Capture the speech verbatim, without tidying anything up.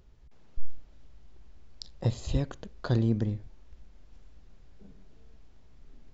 эффект колибри